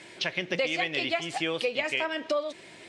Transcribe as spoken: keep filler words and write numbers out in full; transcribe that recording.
Mucha gente que vive en edificios. Que ya, que ya y que... estaban todos...